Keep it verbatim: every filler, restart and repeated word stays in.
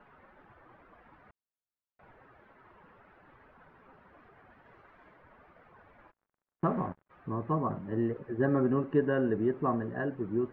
طبعا، ما طبعا اللي زي ما بنقول كده اللي بيطلع من القلب بيوصل